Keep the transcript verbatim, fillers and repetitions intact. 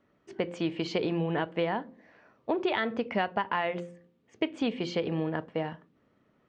spezifische Immunabwehr und die Antikörper als spezifische Immunabwehr.